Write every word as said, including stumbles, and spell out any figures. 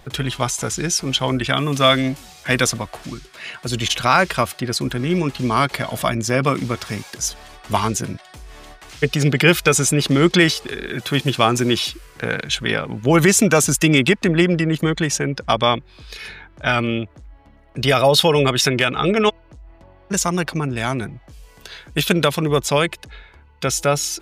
natürlich, was das ist und schauen dich an und sagen, hey, das ist aber cool. Also die Strahlkraft, die das Unternehmen und die Marke auf einen selber überträgt, ist Wahnsinn. Mit diesem Begriff, das ist nicht möglich, äh, tue ich mich wahnsinnig äh, schwer. Wohl wissen, dass es Dinge gibt im Leben, die nicht möglich sind, aber ähm, die Herausforderung habe ich dann gern angenommen. Alles andere kann man lernen. Ich bin davon überzeugt, dass das